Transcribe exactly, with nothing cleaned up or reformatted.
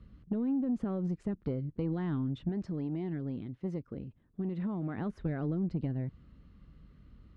Knowing themselves accepted, they lounge, mentally, mannerly, and physically, when at home or elsewhere alone together.